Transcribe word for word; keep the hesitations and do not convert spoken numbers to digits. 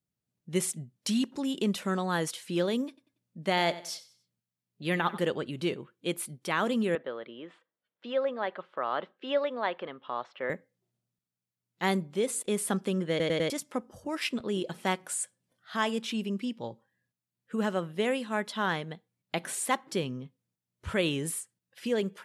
this deeply internalized feeling that you're not good at what you do. It's doubting your abilities, feeling like a fraud, feeling like an imposter. And this is something that disproportionately affects high-achieving people who have a very hard time accepting praise, feeling